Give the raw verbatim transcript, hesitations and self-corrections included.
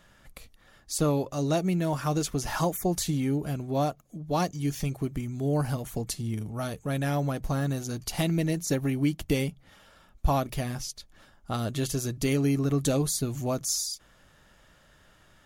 So uh, let me know how this was helpful to you and what what you think would be more helpful to you. Right right now, my plan is a ten minutes every weekday podcast, uh, just as a daily little dose of what's